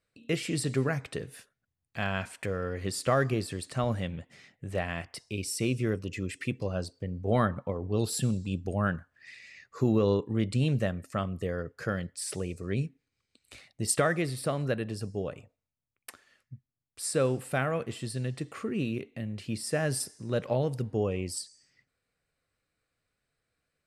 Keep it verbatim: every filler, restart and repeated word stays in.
issues a directive after his stargazers tell him that a savior of the Jewish people has been born or will soon be born, who will redeem them from their current slavery. The stargazers tell him that it is a boy. So Pharaoh issues in a decree, and he says, let all of the boys